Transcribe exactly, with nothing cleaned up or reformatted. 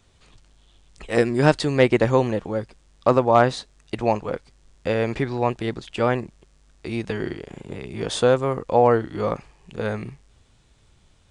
Um, you have to make it a home network, otherwise it won't work. Um, people won't be able to join either uh, your server or your um,